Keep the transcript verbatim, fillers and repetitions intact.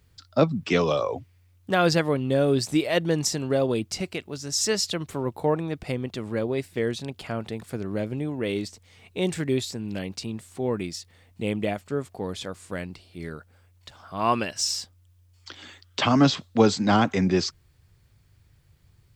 of Gillow. Now, as everyone knows, the Edmondson Railway Ticket was a system for recording the payment of railway fares and accounting for the revenue raised, introduced in the nineteen forties, named after, of course, our friend here, Thomas. Thomas was not in this